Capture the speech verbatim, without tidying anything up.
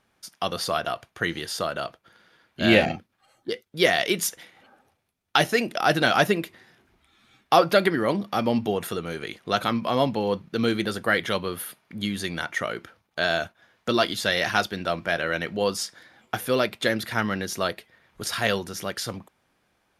other side up, previous side up. Um, yeah. Yeah, it's... I think... I don't know. I think... Oh, don't get me wrong. I'm on board for the movie. Like, I'm I'm on board. The movie does a great job of using that trope. Uh, but like you say, it has been done better. And it was... I feel like James Cameron is like... was hailed as like some